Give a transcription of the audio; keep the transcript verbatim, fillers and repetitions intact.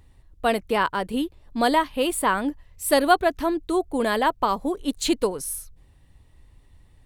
पण त्याआधी मला हे सांग सर्वप्रथम तू कुणाला पाहू इच्छितोस?